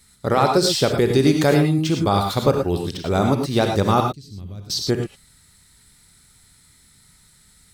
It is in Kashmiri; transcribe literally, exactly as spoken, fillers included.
راتس شپیتری کرنی چھ باخبر روزنچ علامت یا دماغ کس مبادس پہ